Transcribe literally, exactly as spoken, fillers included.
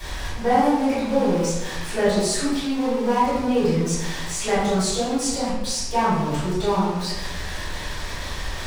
Bare-legged boys flirted sweetly with ragged maidens, slept on stone steps, gambled with dogs.